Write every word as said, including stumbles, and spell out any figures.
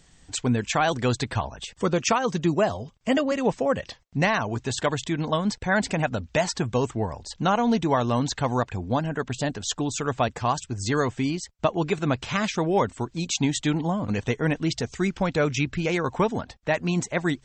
when their child goes to college, for their child to do well, and a way to afford it. Now, with Discover Student Loans, parents can have the best of both worlds. Not only do our loans cover up to one hundred percent of school-certified costs with zero fees, but we'll give them a cash reward for each new student loan if they earn at least a three point oh G P A or equivalent. That means every